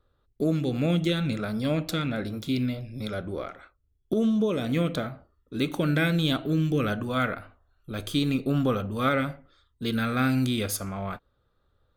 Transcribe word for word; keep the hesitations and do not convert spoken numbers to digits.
Umbo moja ni la nyota na lingine ni la duara. Umbo la nyota liko ndani ya umbo la duara, lakini umbo la duara lina rangi ya samawati.